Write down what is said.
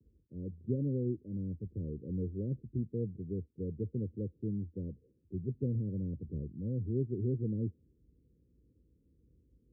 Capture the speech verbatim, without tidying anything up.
uh, generate an appetite. And there's lots of people with uh, different afflictions that they just don't have an appetite. No, here's a, here's a nice